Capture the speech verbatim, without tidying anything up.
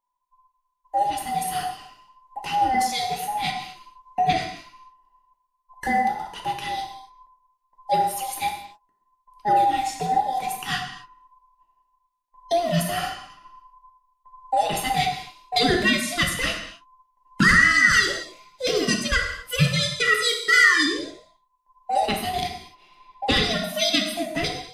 村雨さん、楽しいですね。今度の戦い、よろしくせお願いしてもいいですか。井村さん、村雨、了解しました。はーい、君たちは連れて行ってほしい。はーい、村雨、第四戦略戦隊